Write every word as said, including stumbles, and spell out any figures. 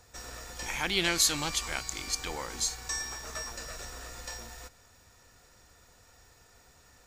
How do you know so much about these doors?